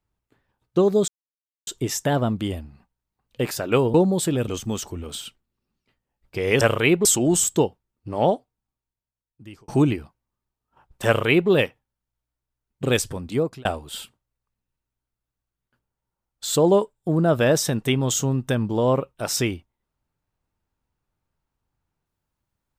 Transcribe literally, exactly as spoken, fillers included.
Todos estaban bien. Exhaló cómo se le los músculos. ¡Qué terrible susto! ¿No? Dijo Julio. ¡Terrible!, respondió Klaus. Solo una vez sentimos un temblor así.